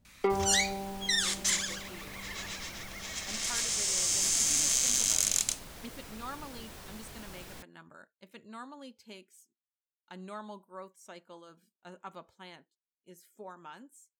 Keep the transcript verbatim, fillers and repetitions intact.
And part of it is, and if you just think about it, if it normally, I'm just going to make up a number. If it normally takes a normal growth cycle of, of a plant is four months,